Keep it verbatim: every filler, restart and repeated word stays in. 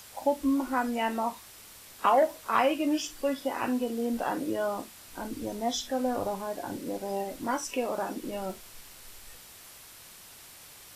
Gruppen haben ja noch auch eigene Sprüche angelehnt an ihr, an ihr Näschkerle oder halt an ihre Maske oder an ihr